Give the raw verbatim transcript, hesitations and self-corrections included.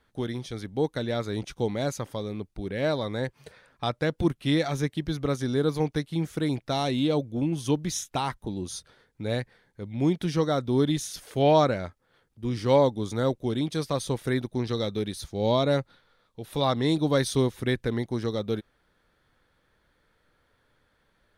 Corinthians e Boca. Aliás, a gente começa falando por ela, né? Até porque as equipes brasileiras vão ter que enfrentar aí alguns obstáculos, né? Muitos jogadores fora dos jogos, né? O Corinthians está sofrendo com jogadores fora, o Flamengo vai sofrer também com jogadores